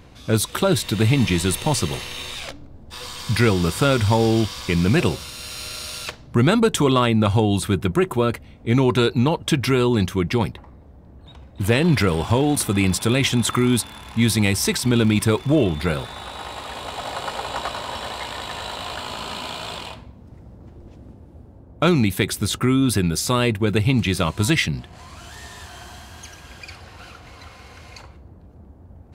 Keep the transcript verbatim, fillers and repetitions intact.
as close to the hinges as possible. Drill the third hole in the middle. Remember to align the holes with the brickwork in order not to drill into a joint. Then drill holes for the installation screws using a six millimeter wall drill. Only fix the screws in the side where the hinges are positioned.